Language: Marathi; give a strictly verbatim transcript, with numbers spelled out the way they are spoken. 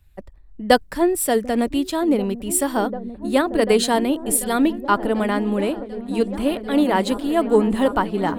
दख्खन सल्तनतीच्या निर्मितीसह या प्रदेशाने इस्लामिक आक्रमणांमुळे युद्धे आणि राजकीय गोंधळ पाहिला.